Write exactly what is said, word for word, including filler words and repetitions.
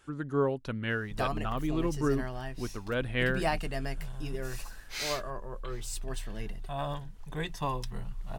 for the girl to marry that knobby little brute with the red hair. It could be academic, either, or, or, or, or sports related. Um, grade twelve, bro. I,